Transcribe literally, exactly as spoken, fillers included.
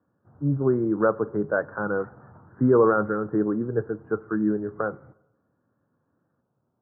easily replicate that kind of feel around your own table, even if it's just for you and your friends.